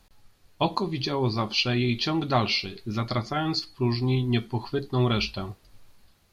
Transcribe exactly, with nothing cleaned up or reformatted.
"Oko widziało zawsze jej ciąg dalszy, zatracając w próżni niepochwytną resztę."